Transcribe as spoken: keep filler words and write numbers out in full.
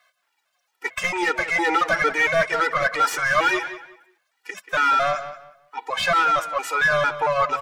Pequeña, pequeña nota que no tiene nada que ver con la clase de hoy, que está apoyada, sponsoreada por los